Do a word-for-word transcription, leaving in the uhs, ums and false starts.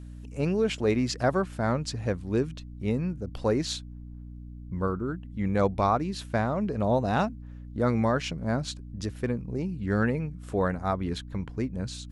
English ladies ever found to have lived in the place murdered? You know, bodies found and all that? Young Marsham asked diffidently, yearning for an obvious completeness.